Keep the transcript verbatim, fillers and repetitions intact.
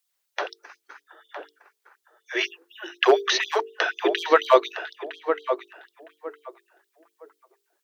Vinden tok seg opp utover dagen, utover dagen, utover dagen.